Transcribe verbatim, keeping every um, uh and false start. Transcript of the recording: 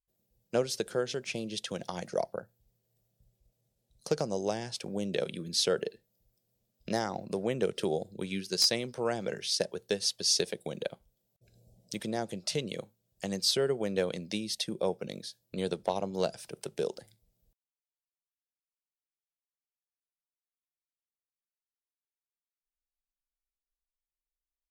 Notice the cursor changes to an eyedropper. Click on the last window you inserted. Now, the window tool will use the same parameters set with this specific window. You can now continue and insert a window in these two openings near the bottom left of the building.